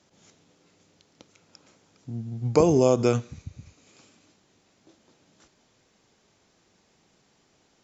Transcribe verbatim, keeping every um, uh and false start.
баллада